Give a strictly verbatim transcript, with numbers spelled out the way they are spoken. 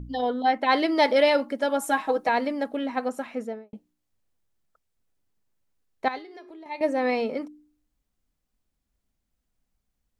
لا والله اتعلمنا القرايه والكتابه صح، وتعلمنا كل حاجه صح زمان. تعلمنا كل حاجه زمان انت.